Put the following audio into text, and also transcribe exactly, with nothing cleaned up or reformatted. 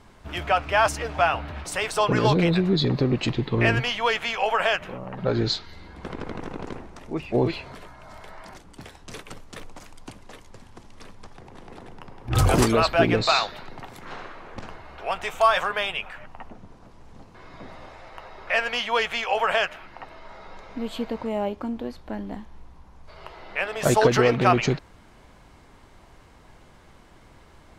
You've got gas inbound. Safe zone relocated. Enemy U A V overhead. Разис. Ой, ой. Gas bag inbound. twenty-five remaining. Enemy U A V overhead. Лучи такой айкон то спалда. Enemy soldier incoming.